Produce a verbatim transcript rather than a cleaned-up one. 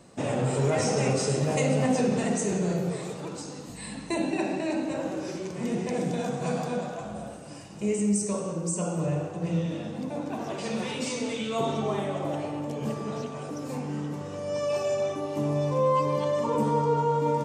He is in Scotland somewhere. I mean, a conveniently long way away.